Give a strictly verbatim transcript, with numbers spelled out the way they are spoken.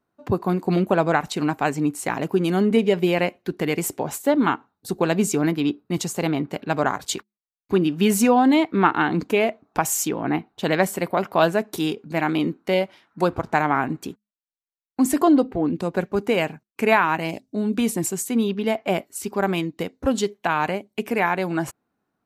puoi con- comunque lavorarci in una fase iniziale, quindi non devi avere tutte le risposte, ma su quella visione devi necessariamente lavorarci. Quindi visione, ma anche passione, cioè deve essere qualcosa che veramente vuoi portare avanti. Un secondo punto per poter creare un business sostenibile è sicuramente progettare e creare una